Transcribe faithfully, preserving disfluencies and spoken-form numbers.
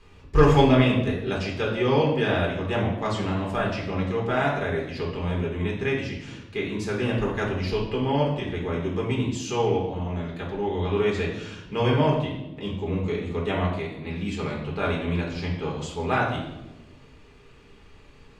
Profondamente la città di Olbia, ricordiamo quasi un anno fa il ciclone Cleopatra, era il diciotto novembre duemilatredici, che in Sardegna ha provocato diciotto morti, tra i quali due bambini, solo nel capoluogo cadorese nove morti, e comunque ricordiamo anche nell'isola in totale duemilatrecento sfollati.